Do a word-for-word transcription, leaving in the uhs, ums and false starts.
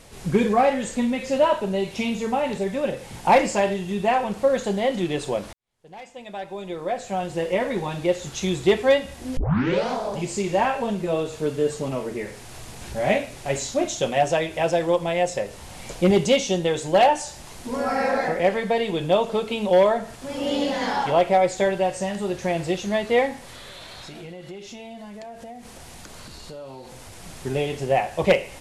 Good writers can mix it up and they change their mind as they're doing it. I decided to do that one first and then do this one. The nice thing about going to a restaurant is that everyone gets to choose different. You see, that one goes for this one over here. Right? I switched them as I, as I wrote my essay. In addition, there's less work for everybody with no cooking or cleanup. You like how I started that sentence with a transition right there? See, in addition, I got it there. So, related to that. Okay.